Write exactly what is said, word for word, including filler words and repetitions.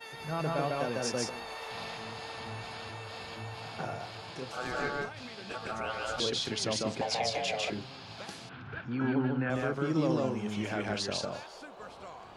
Not about that, it's like... Uh, relationship with yourself, you can see the truth. You will never be lonely if you have yourself.